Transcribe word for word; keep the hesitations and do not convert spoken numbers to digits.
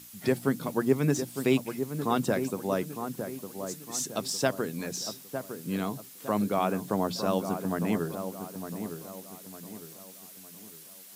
different. Con- we're given this different fake con- given this context fake, of like context of like s- of separateness, of separate, you know, from God and from ourselves and from our neighbors.